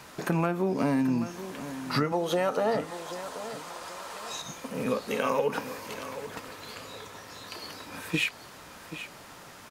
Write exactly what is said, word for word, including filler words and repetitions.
Second level and dribbles out there. You got the old fish